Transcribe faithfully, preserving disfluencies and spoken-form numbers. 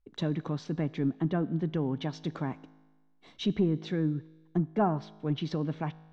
tiptoed across the bedroom and opened the door just a crack. She peered through and gasped when she saw the flash